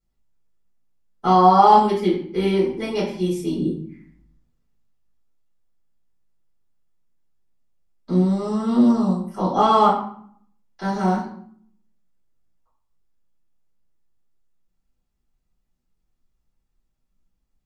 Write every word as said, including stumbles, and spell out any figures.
อ๋อมือถือเออเล่นกับพีซีอืมของอ้ออ่าฮะ